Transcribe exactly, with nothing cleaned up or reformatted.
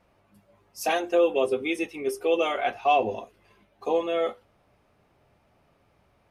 Santo was a visiting scholar at Harvard. Cornell